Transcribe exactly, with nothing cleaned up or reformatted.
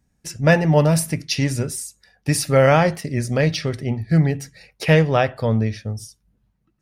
With many monastic cheeses, this variety is matured in humid, cave-like conditions.